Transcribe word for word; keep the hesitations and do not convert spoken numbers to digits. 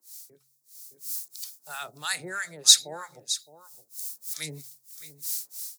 Uh, my hearing is horrible. I mean, I mean.